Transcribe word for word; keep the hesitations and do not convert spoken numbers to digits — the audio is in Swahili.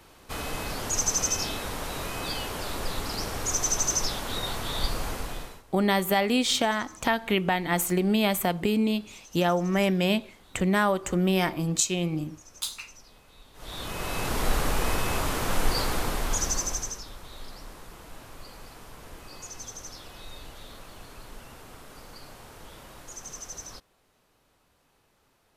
unazalisha takriban asilimia sabini ya umeme tunaotumia nchini.